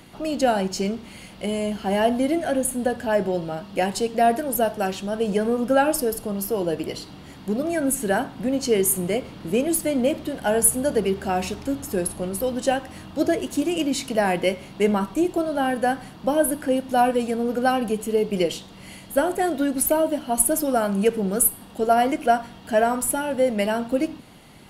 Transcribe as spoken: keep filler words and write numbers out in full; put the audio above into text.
yapmayacağı için e, hayallerin arasında kaybolma, gerçeklerden uzaklaşma ve yanılgılar söz konusu olabilir. Bunun yanı sıra gün içerisinde Venüs ve Neptün arasında da bir karşıtlık söz konusu olacak. Bu da ikili ilişkilerde ve maddi konularda bazı kayıplar ve yanılgılar getirebilir. Zaten duygusal ve hassas olan yapımız kolaylıkla karamsar ve melankolik